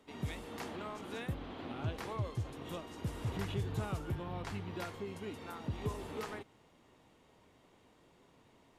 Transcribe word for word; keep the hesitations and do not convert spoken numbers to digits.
You know what I'm saying? Alright. Word. Appreciate the time. We're going on T V dot T V. Nah, you, you already.